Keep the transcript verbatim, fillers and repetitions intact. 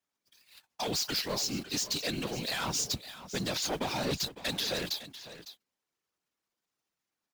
Ausgeschlossen ist die Änderung erst, wenn der Vorbehalt entfällt.